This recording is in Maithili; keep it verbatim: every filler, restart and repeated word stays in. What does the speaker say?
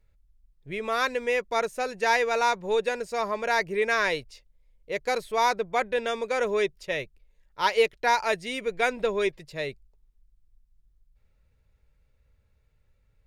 विमानमे परसल जायवला भोजनसँ हमरा घृणा अछि। एकर स्वाद बड्ड नमगर होइत छैक आ एकटा अजीब गन्ध होइत छैक।